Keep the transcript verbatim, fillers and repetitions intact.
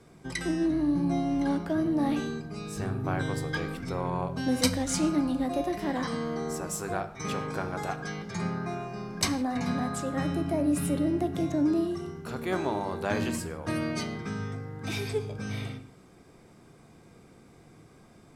うーん、わかんない。先輩こそ適当。難しいの苦手だから。さすが直感型。たまに間違ってたりするんだけどね。賭けも大事っすよ。